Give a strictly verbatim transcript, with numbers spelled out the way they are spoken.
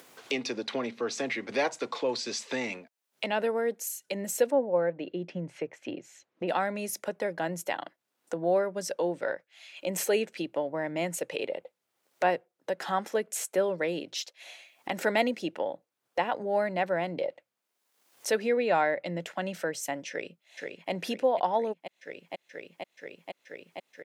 into the twenty-first century, but that's the closest thing. In other words, in the Civil War of the eighteen sixties, the armies put their guns down. The war was over. Enslaved people were emancipated. But the conflict still raged. And for many people, that war never ended. So here we are in the twenty-first century, and people all over entry, entry, entry, entry, entry,